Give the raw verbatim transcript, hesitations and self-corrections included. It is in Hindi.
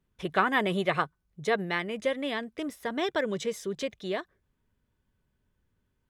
ठिकाना नहीं रहा जब मैनेजर ने अंतिम समय पर मुझे सूचित किया।